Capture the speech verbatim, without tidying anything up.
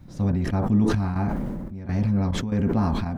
สวัสดีครับคุณลูกค้ามีอะไรให้ทางเราช่วยหรือเปล่าครับ